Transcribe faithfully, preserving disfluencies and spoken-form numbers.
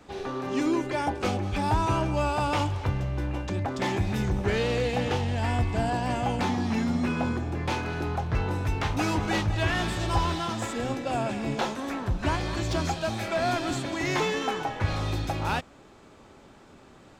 You've got the power to take me where I value you. We'll be dancing on our silver hill. Life is just a Ferris wheel. I